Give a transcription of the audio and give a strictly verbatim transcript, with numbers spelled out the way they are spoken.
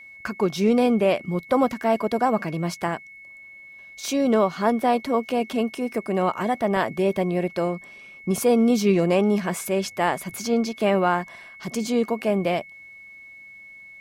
過去じゅうねんで最も高いことが分かりました。州の犯罪統計研究局の新たなデータによると、にせんにじゅうよねんに発生した殺人事件ははちじゅうごけんで、